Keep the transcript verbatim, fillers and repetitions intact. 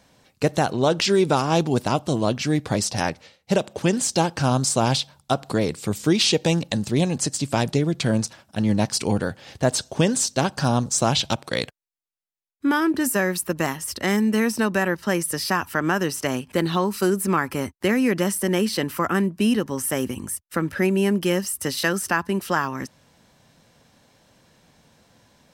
Get that luxury vibe without the luxury price tag. Hit up quince.com slash upgrade for free shipping and three sixty-five day returns on your next order. That's quince.com slash upgrade. Mom deserves the best, and there's no better place to shop for Mother's Day than Whole Foods Market. They're your destination for unbeatable savings, from premium gifts to show-stopping flowers.